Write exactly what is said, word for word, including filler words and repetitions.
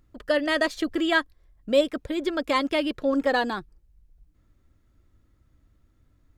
उपकरणै दा शुक्रिया! में इक फ्रिज मकैनिकै गी फोन करा ना आं।